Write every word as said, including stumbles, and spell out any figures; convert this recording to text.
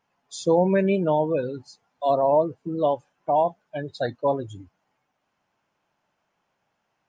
So many novels are all full of talk and psychology.